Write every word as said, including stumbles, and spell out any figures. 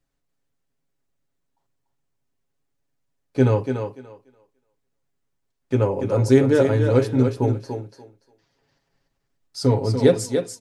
Genau, genau, genau. Und dann sehen wir einen leuchtenden Punkt. So, und jetzt, jetzt